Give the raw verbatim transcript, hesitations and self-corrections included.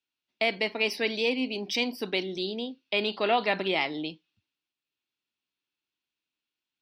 Ebbe fra i suoi allievi Vincenzo Bellini e Niccolò Gabrielli.